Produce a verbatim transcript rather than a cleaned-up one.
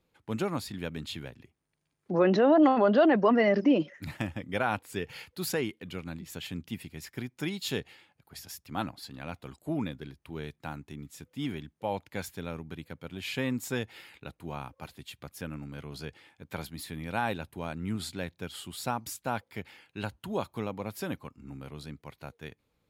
Buongiorno Silvia Bencivelli. Buongiorno, buongiorno e buon venerdì. Grazie. Tu sei giornalista scientifica e scrittrice. Questa settimana ho segnalato alcune delle tue tante iniziative, il podcast e la rubrica per le scienze, la tua partecipazione a numerose eh, trasmissioni Rai, la tua newsletter su Substack, la tua collaborazione con numerose importate